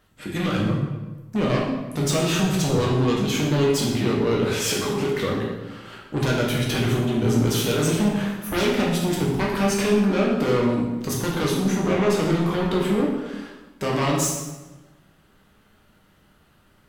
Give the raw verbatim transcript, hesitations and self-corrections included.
Für immer, immer? Ja, dann zahle ich fünfzehn Euro monatlich für neunzehn Gigabyte. Das ist ja komplett krank. Und dann natürlich telefonieren, das ist das Flat. Also ich finde, Frank habe ich durch den Podcast kennengelernt. Das Podcast U F O damals hatte einen Account dafür. Da waren es